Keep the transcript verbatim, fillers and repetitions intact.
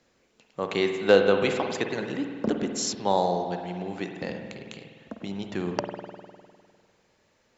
Okay, the, the waveform is getting a little bit small when we move it there. Okay, okay. We need to